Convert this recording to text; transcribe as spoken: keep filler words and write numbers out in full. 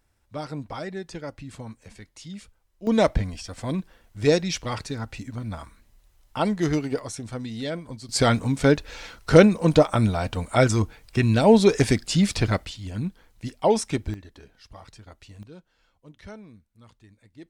waren beide Therapieformen effektiv, unabhängig davon, wer die Sprachtherapie übernahm. Angehörige aus dem familiären und sozialen Umfeld können unter Anleitung also genauso effektiv therapieren wie ausgebildete Sprachtherapierende und können nach den Ergebnissen